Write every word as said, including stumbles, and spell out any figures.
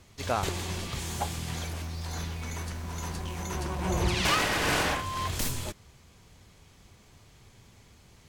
Fica.